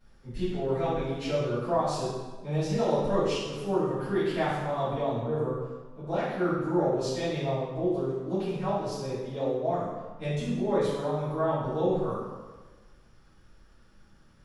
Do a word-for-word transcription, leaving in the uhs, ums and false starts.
and people were helping each other across it, and as Hale approached the ford of a creek half a mile beyond the river, a black-haired girl was standing on a boulder looking helplessly at the yellow water, and two boys were on the ground below her.